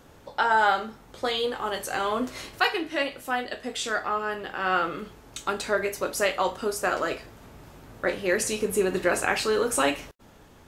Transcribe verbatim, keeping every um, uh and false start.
um, plain on its own. If I can find a picture on um, on Target's website, I'll post that like right here so you can see what the dress actually looks like.